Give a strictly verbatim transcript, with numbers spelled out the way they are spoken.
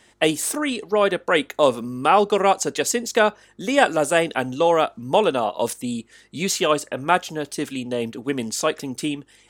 A three-rider break of Malgorzata Jasinska, Leah Lazaine and Laura Molinar of the U C I's imaginatively named women's cycling team